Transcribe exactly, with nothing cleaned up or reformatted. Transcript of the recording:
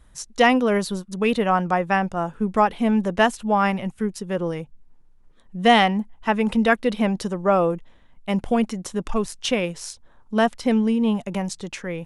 Danglars was waited on by Vampa, who brought him the best wine and fruits of Italy. Then, having conducted him to the road, and pointed to the post-chaise, left him leaning against a tree.